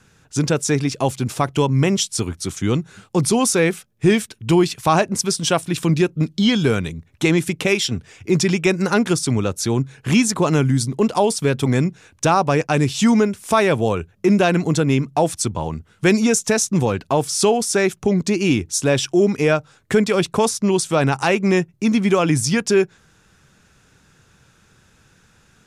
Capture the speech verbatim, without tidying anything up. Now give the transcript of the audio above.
sind tatsächlich auf den Faktor Mensch zurückzuführen. Und SoSafe hilft durch verhaltenswissenschaftlich fundierten E-Learning, Gamification, intelligenten Angriffssimulationen, Risikoanalysen und Auswertungen dabei eine Human Firewall in deinem Unternehmen aufzubauen. Wenn ihr es testen wollt, auf sosafe.de slash omr könnt ihr euch kostenlos für eine eigene, individualisierte